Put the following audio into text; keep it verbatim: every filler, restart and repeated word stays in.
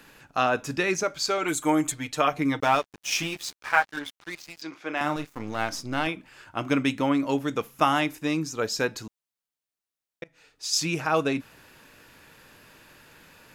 Uh, today's episode is going to be talking about the Chiefs-Packers preseason finale from last night. I'm going to be going over the five things that I said to see how they